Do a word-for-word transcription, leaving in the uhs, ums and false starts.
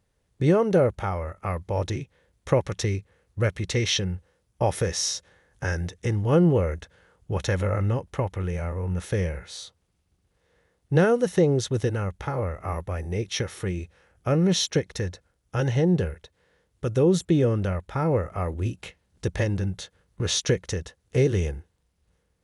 Beyond our power, our body, property, reputation, office, and, in one word, whatever are not properly our own affairs. Now the things within our power are by nature free, unrestricted, unhindered, but those beyond our power are weak, dependent, restricted, alien.